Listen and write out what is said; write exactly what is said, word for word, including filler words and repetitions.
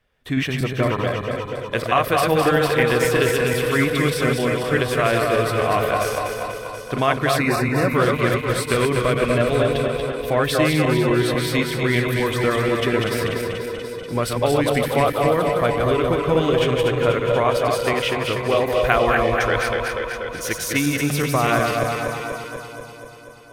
institutions of government, as office holders and as citizens free to assemble and criticize those in office. Democracy is never a gift bestowed by benevolent, far-seeing rulers who seek to reinforce their own legitimacy. It must always be fought for by political coalitions that cut across distinctions of wealth, power, and interest, that succeed and survive